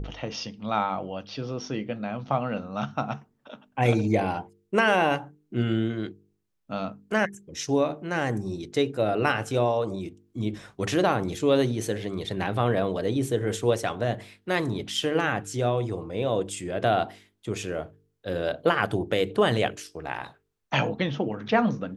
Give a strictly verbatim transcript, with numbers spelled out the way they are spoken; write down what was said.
不太行啦，我其实是一个南方人啦。哎呀，那嗯，嗯那怎么说？那你这个辣椒，你你，我知道你说的意思是你是南方人，我的意思是说，想问，那你吃辣椒有没有觉得就是呃辣度被锻炼出来？哎，我跟你说，我是这样子的，